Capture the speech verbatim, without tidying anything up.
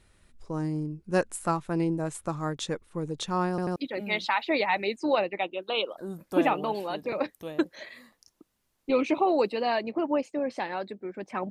plain. That's softening. That's the hardship for the child. 一整天啥事也还没做呢，就感觉累了，嗯，不想动了，就对。有时候我觉得你会不会就是想要，就比如说强